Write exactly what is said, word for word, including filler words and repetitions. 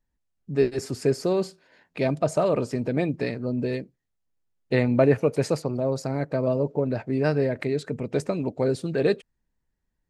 de sucesos que han pasado recientemente, donde en varias protestas soldados han acabado con las vidas de aquellos que protestan, lo cual es un derecho.